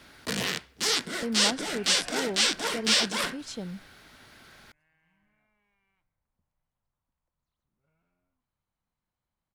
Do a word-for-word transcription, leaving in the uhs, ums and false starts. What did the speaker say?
They must go to school, get an education.